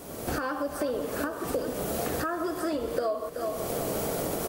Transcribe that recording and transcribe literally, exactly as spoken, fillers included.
ハーフツインハーフツインハーフツインと